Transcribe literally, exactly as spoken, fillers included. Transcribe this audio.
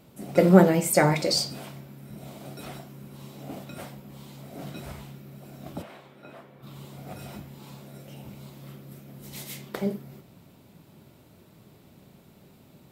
than when I started. And